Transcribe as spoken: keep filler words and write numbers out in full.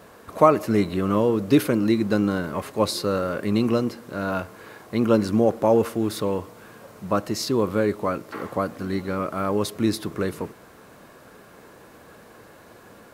Quality league, you know, different league than, uh, of course, uh, in England. Uh, England is more powerful, so, but it's still a very quiet, quiet league. Uh, I was pleased to play for.